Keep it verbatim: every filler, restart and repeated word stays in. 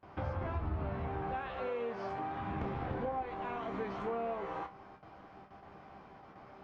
That is quite out of this world.